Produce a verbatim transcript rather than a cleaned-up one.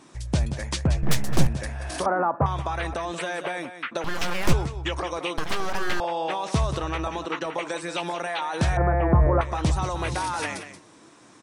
Vente, vente, vente. Tú eres la pámpara, entonces ven. Yo creo que tú, tú, tú. Nosotros no andamos truchos porque si somos reales. Me tomo culas pa' no usar los metales.